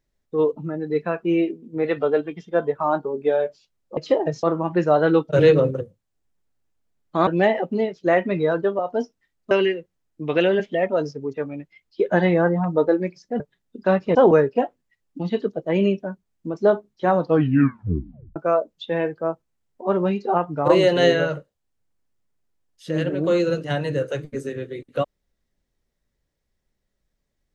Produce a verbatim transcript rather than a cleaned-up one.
तो मैंने देखा कि मेरे बगल में किसी का देहांत हो गया है। अच्छा ऐसा, और वहाँ पे ज्यादा लोग थे अरे नहीं। बाप रे। हाँ, मैं अपने फ्लैट में गया जब वापस, बगल बगल वाले फ्लैट वाले से पूछा मैंने कि अरे यार यहाँ बगल में किसका, तो कहा कि ऐसा हुआ है क्या, मुझे तो पता ही नहीं था। मतलब क्या बताओ, ये का शहर का, और वही तो आप गांव वही में है ना चले गए। यार, हम्म शहर में हम्म। कोई इतना ध्यान नहीं देता किसी पे भी।